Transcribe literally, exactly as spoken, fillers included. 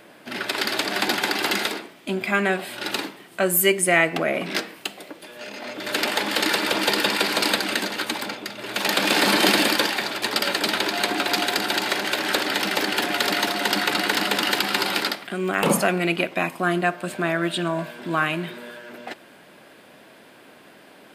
in kind of a zigzag way. And last, I'm going to get back lined up with my original line.